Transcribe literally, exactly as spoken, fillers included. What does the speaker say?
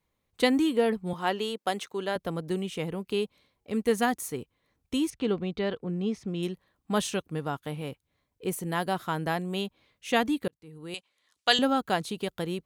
चंडीगढ़, मोहाली, पंचकूला तमद्दुनी शहरों के इम्तिज़ाज से तीस किलोमीटर उन्नीस मील मशरक़ में वाक़ है। इस नागा ख़ानदान में शादी करते हुए पल्लवा कांची के क़रीब